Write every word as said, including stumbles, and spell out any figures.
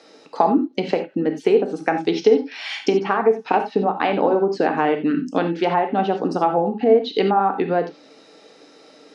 Com, Effekten mit C, das ist ganz wichtig, den Tagespass für nur ein Euro zu erhalten. Und wir halten euch auf unserer Homepage immer über